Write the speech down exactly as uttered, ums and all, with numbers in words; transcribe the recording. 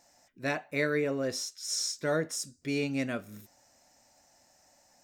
that aerialist starts being in a